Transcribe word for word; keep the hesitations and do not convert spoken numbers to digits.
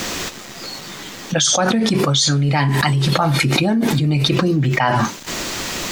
Los cuatro equipos se unirán al equipo anfitrión y un equipo invitado.